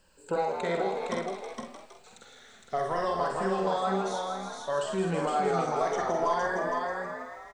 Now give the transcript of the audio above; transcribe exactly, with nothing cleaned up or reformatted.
Thermal cable, cable. I've run all my fuel lines, or excuse me, my uh, electrical wiring.